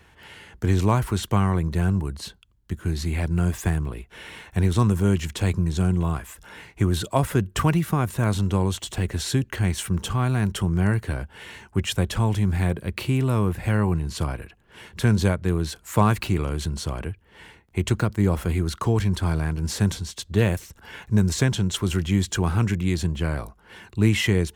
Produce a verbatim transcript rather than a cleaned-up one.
But his life was spiralling downwards because he had no family, and he was on the verge of taking his own life. He was offered twenty-five thousand dollars to take a suitcase from Thailand to America, which they told him had a kilo of heroin inside it. Turns out there was five kilos inside it. He took up the offer. He was caught in Thailand and sentenced to death, and then the sentence was reduced to one hundred years in jail. Lee shares